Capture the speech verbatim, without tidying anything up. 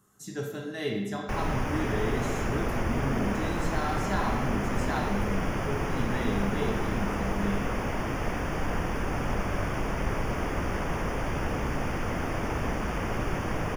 期的分类将它们归为始祖目真虾下目之下的种都地位未定分类。